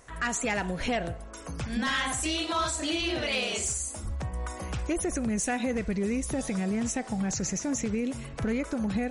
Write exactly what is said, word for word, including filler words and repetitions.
hacia la mujer. ¡Nacimos libres! Este es un mensaje de periodistas en alianza con Asociación Civil, Proyecto Mujer